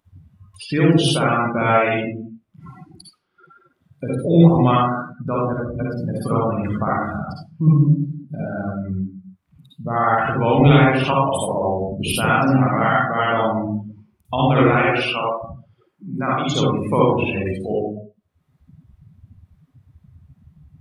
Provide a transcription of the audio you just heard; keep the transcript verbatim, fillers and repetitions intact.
stil te staan bij het ongemak dat met, met, met verandering gepaard gaat. Mm-hmm. Um, waar gewoon leiderschap als al bestaat, maar waar, waar dan ander leiderschap nou niet zo die focus heeft op